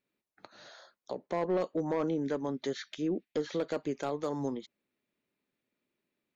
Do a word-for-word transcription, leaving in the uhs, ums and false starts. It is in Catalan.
El poble homònim de Montesquiu és la capital del municipi.